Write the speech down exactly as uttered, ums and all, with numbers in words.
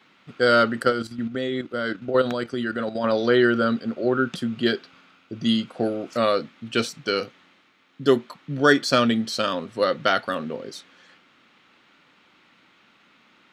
uh, because you may, uh, more than likely, you're going to want to layer them in order to get the uh, just the the right sounding sound uh, background noise.